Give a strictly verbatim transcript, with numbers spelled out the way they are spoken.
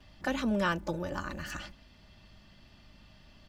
ก็ทำงานตรงเวลานะคะ